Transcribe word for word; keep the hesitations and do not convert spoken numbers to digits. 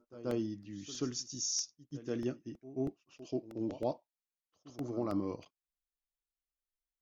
bataille du solstice italien et austro-hongrois trouveront la mort.